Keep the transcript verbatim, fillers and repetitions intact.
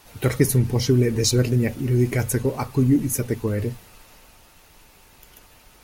Etorkizun posible desberdinak irudikatzeko akuilu izateko ere.